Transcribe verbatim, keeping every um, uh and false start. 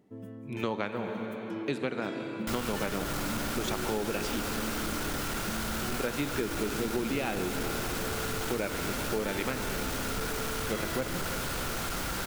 No ganó. Es verdad, no, no ganó. Lo sacó Brasil. Brasil que después fue goleado por, por Alemania. ¿Lo recuerdan?